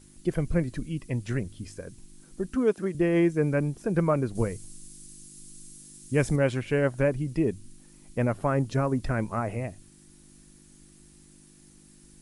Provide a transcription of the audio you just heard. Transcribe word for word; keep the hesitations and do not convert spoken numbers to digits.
"Give him plenty to eat and drink," he said, "for two or three days, and then send him on his way." "Yes, Master Sheriff, that he did, and a fine jolly time I had."